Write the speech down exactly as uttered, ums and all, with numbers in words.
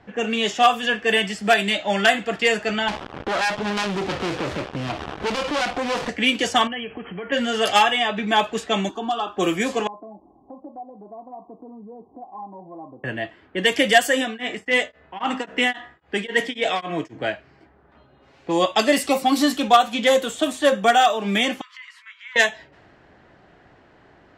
करनी है, shop visit करें। जिस भाई ने ऑनलाइन परचेज करना तो आप ऑनलाइन भी परचेज कर सकते हैं। तो देखो आपको वो स्क्रीन के सामने ये कुछ बटन नजर आ रहे हैं। अभी मैं आपको उसका मुकम्मल आपको रिव्यू करवाता हूँ। सबसे पहले बता दो आपको, चलो ये इसका ऑन ऑफ वाला बटन है। ये देखिए जैसे ही हमने इसे ऑन करते हैं तो ये देखिए ये ऑन हो चुका है। तो अगर इसके फंक्शंस की बात की जाए तो सबसे बड़ा और मेन फंक्शन इसमें ये है